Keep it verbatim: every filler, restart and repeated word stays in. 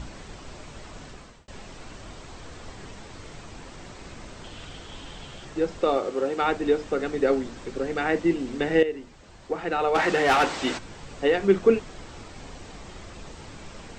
يا اسطى ابراهيم عادل يا اسطى جامد قوي. ابراهيم عادل مهاري، واحد على واحد هيعدي، هيعمل كل